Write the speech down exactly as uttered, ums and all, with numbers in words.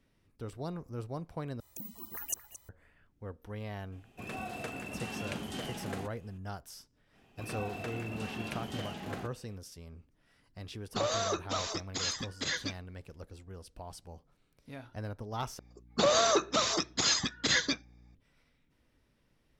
There's one there's one point in the where Brienne takes a kicks him right in the nuts, and so they were she was talking about rehearsing the scene, and she was talking about how okay, I'm gonna get as close as I can to make it look as real as possible. Yeah. And then at the last